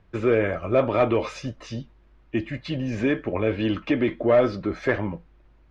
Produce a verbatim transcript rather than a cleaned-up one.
Le désert Labrador City est utilisé pour la ville québécoise de Fermont.